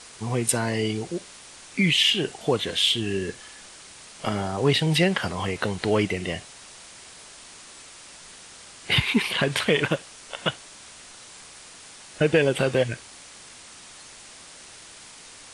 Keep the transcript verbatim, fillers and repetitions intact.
我们会在浴室或者是呃卫生间可能会更多一点点。猜对了，猜对了，猜对了。